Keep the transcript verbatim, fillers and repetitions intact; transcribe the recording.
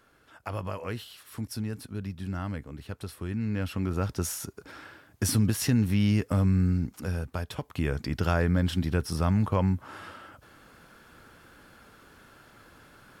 Aber bei euch funktioniert es über die Dynamik. Und ich habe das vorhin ja schon gesagt, das ist so ein bisschen wie ähm, äh, bei Top Gear, die drei Menschen, die da zusammenkommen.